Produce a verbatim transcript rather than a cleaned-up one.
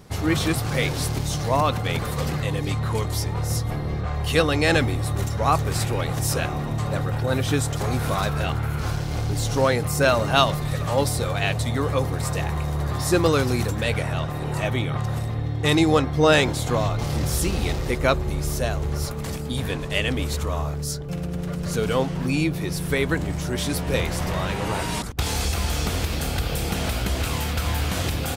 Nutritious paste, strong bait from enemy corpses. Killing enemies will drop a Destroy and Sell that replenishes twenty-five health. Destroy and Sell health can also add to your overstack, similarly to Mega Health and Heavy Armor. Anyone playing Strong can see and pick up these cells, even enemy Strongs. So don't leave his favorite nutritious paste lying around.